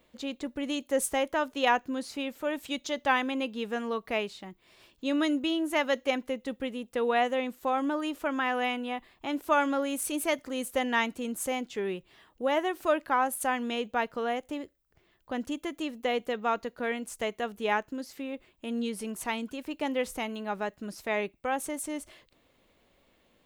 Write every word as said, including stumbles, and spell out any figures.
to predict the state of the atmosphere for a future time in a given location. Human beings have attempted to predict the weather informally for millennia and formally since at least the nineteenth century. Weather forecasts are made by collective quantitative data about the current state of the atmosphere and using scientific understanding of atmospheric processes